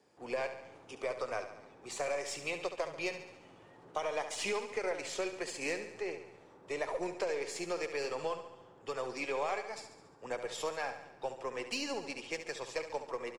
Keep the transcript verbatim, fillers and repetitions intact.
y peatonal. Mis agradecimientos también para la acción que realizó el presidente de la Junta de Vecinos de Pedro Montt, don Audilio Vargas, una persona comprometida, un dirigente social comprometido